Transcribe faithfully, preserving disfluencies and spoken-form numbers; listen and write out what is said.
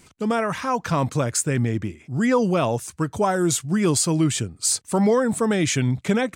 no matter how complex they may be. Real wealth requires real solutions. For more information, connect